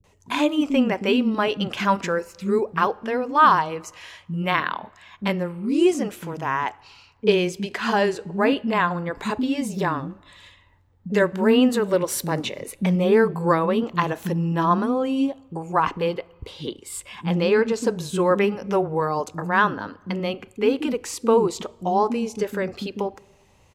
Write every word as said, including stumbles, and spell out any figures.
anything that they might encounter throughout their lives now. And the reason for that is because right now when your puppy is young, their brains are little sponges and they are growing at a phenomenally rapid pace, and they are just absorbing the world around them, and they they get exposed to all these different people,